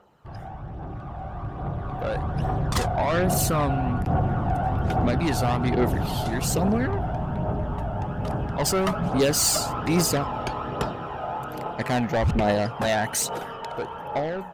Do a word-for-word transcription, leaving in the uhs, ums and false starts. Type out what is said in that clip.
But there are some... There might be a zombie over here somewhere. Also, yes, these... Uh, I kind of dropped my, uh, my axe. But all...